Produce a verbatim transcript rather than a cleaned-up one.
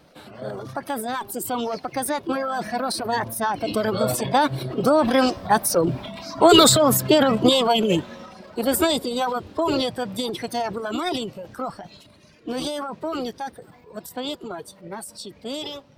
показаться самой, показать моего хорошего отца, который был всегда добрым отцом. Он ушел с первых дней войны. И вы знаете, я вот помню этот день, хотя я была маленькая, кроха, но я его помню так, вот стоит мать, нас четыре